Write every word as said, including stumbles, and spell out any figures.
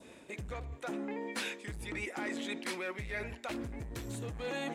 Helicopter, you see the ice dripping where we enter. So baby,